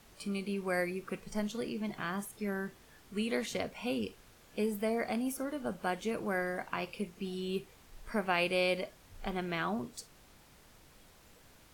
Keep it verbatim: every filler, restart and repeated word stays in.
opportunity where you could potentially even ask your leadership, hey, is there any sort of a budget where I could be provided an amount